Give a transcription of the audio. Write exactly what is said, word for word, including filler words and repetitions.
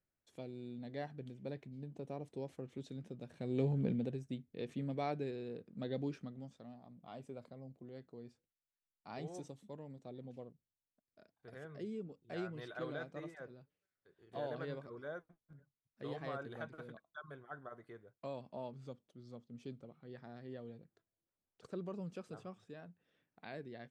فالنجاح بالنسبة لك ان انت تعرف توفر الفلوس اللي انت تدخل لهم المدارس دي فيما بعد. ما جابوش مجموع في ثانوية عامة، عايز تدخلهم كلية كويسة، عايز اوه. تسفرهم يتعلموا بره. في فهمت. اي م... اي يعني مشكلة الاولاد هتعرف ديت تحلها. اه، غالبا هي بقى الاولاد اللي هي هم حياتك بعد الهدف كده اللي بقى. هتكمل معاك بعد كده. اه اه، بالظبط بالظبط، مش انت بقى، هي هي اولادك. تختلف برضه من شخص فاهم. لشخص يعني، عادي يعني.